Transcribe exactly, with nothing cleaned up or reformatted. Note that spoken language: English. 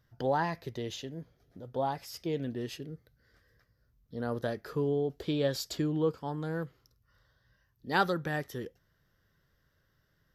black edition, the black skin edition, you know, with that cool P S two look on there. Now they're back to